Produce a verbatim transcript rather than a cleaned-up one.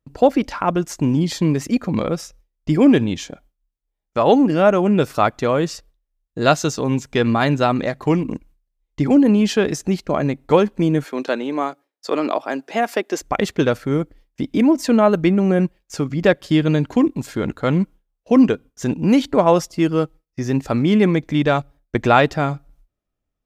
profitabelsten Nischen des E-Commerce, die Hundenische. Warum gerade Hunde, fragt ihr euch? Lasst es uns gemeinsam erkunden. Die Hundenische ist nicht nur eine Goldmine für Unternehmer, sondern auch ein perfektes Beispiel dafür, wie emotionale Bindungen zu wiederkehrenden Kunden führen können. Hunde sind nicht nur Haustiere, sie sind Familienmitglieder, Begleiter